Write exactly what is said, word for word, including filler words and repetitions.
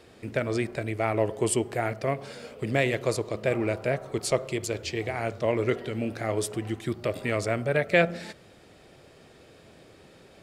Az itteni vállalkozók által, hogy melyek azok a területek, hogy szakképzettség által rögtön munkához tudjuk juttatni az embereket.